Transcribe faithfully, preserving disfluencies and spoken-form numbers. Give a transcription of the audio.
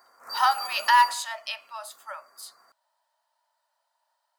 Hungry action impulse fruits.